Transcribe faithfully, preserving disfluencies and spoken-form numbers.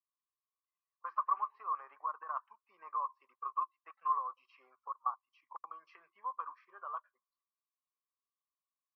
Questa promozione riguarderà tutti i negozi di prodotti tecnologici e informatici come incentivo per uscire dalla crisi.